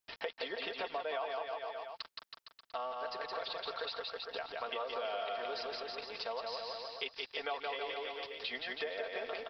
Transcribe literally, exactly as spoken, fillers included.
Hey, do your kids have Monday off? Uh, that's a good question for Chris. Chris, Chris, yeah. My love, uh, if you're listening, can you tell us? It, it, M L K Junior Day, I think.